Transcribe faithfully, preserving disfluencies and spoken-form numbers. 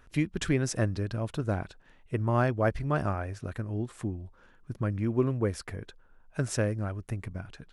feud between us ended, after that, in my wiping my eyes like an old fool with my new woolen waistcoat and saying I would think about it.